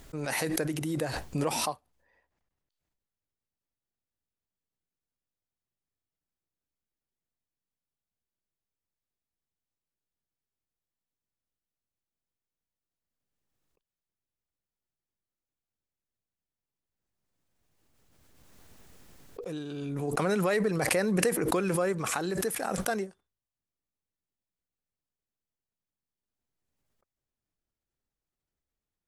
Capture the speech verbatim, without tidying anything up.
الحتة دي جديدة نروحها. ال... وكمان الفايب المكان بتفرق، كل فايب محل بتفرق عن التانية.